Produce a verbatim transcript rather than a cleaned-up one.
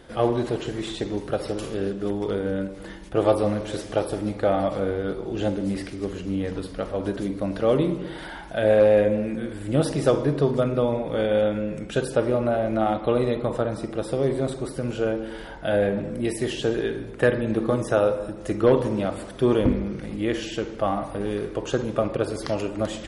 Audyt oczywiście był, pracow- był prowadzony przez pracownika Urzędu Miejskiego w Żninie do spraw audytu i kontroli. Wnioski z audytu będą przedstawione na kolejnej konferencji prasowej, w związku z tym, że jest jeszcze termin do końca tygodnia, w którym jeszcze pan, poprzedni pan prezes może wnosić